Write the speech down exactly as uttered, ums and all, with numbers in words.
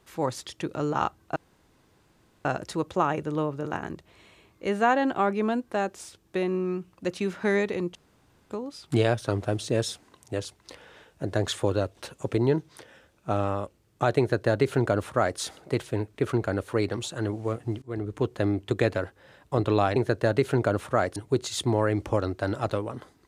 forced to allow uh, uh, to apply the law of the land. Is that an argument that's been that you've heard in schools? Yeah, sometimes yes, yes, and thanks for that opinion. Uh, I think that there are different kind of rights, different different kind of freedoms, and when, when we put them together on the line, I think that there are different kind of rights, which is more important than other one.